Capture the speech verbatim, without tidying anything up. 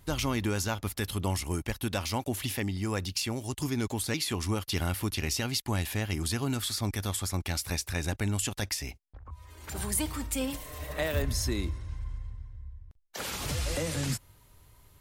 D'argent et de hasard peuvent être dangereux. Perte d'argent, conflits familiaux, addiction. Retrouvez nos conseils sur joueurs tiret info tiret service point f r et au zéro neuf soixante-quatorze soixante-quinze treize treize. Appel non surtaxé. Vous écoutez R M C. R M C.